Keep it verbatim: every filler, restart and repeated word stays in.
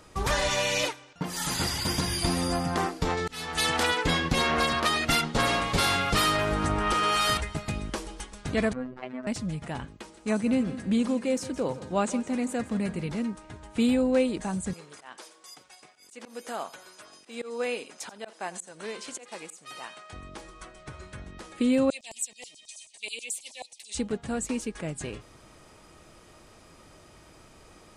여러분 안녕하십니까? 여기는 미국의 수도 워싱턴에서 보내드리는 브이오에이 방송입니다. 지금부터 브이오에이 저녁 방송을 시작하겠습니다. 브이오에이 방송은 매일 새벽 두 시부터 세 시까지